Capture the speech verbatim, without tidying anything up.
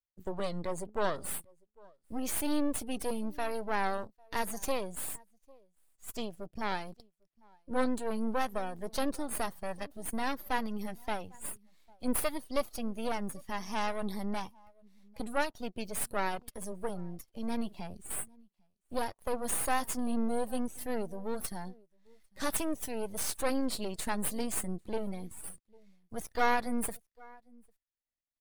the wind as it was. We seem to be doing very well as it is, Steve replied, wondering whether the gentle zephyr that was now fanning her face, instead of lifting the ends of her hair on her neck, could rightly be described as a wind in any case. Yet they were certainly moving through the water, cutting through the strangely translucent blueness, with gardens of